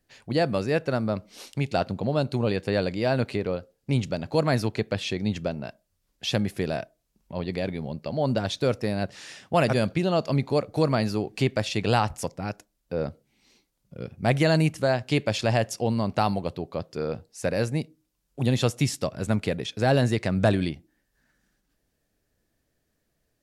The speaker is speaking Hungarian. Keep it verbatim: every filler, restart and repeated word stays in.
Ugye ebben az értelemben mit látunk a Momentumról, illetve a jellegi elnökéről? Nincs benne kormányzóképesség, nincs benne semmiféle, ahogy a Gergő mondta, mondás, történet. Van egy hát... olyan pillanat, amikor kormányzó képesség látszatát ö, ö, megjelenítve képes lehetsz onnan támogatókat ö, szerezni, ugyanis az tiszta, ez nem kérdés. Az ellenzéken belüli